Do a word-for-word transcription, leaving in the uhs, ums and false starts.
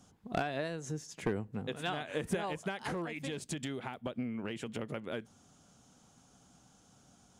Uh, this is true. No. It's, no, not, it's, no, it's not courageous I, I to do hot button racial jokes. I, I,